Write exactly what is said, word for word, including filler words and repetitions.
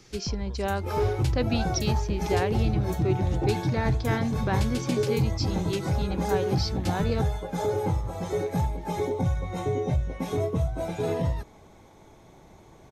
yaşanacak. Tabii ki sizler yeni bir bölümü beklerken ben de sizler için yepyeni paylaşımlar yap.